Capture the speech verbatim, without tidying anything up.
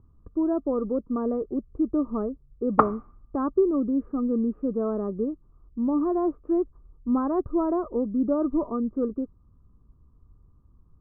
সাতপুরা পর্বতমালায় উত্থিত হয় এবং তাপি নদীর সঙ্গে মিশে যাওয়ার আগে মহারাষ্ট্রের মারাঠওয়াড়া ও বিদর্ভ অঞ্চলকে